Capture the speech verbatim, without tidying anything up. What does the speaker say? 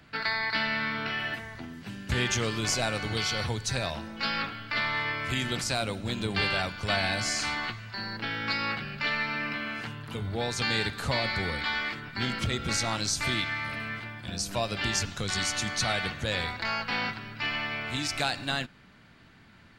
Pedro lives out of the Wilshire Hotel. He looks out a window without glass. The walls are made of cardboard. Newspapers on his feet. And his father beats him because he's too tired to beg. He's got nine